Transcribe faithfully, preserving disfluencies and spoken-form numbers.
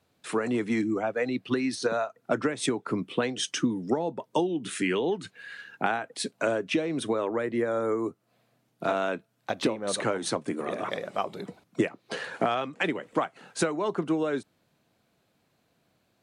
For any of you who have any, please uh, address your complaints to Rob Oldfield at uh, Jameswell Radio uh, at Gmail dot com, something or other. Yeah, yeah, yeah, that'll do. Yeah. Um, anyway, right. So welcome to all those